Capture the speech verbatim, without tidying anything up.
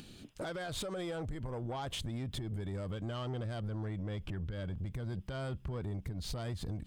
I've asked so many young people to watch the YouTube video of it. Now I'm going to have them read Make Your Bed because it does put in concise and